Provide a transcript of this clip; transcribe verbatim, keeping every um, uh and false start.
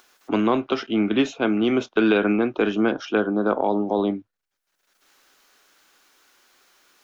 Моннан тыш инглиз һәм немец телләреннән тәрҗемә эшләренә дә алынгалыйм.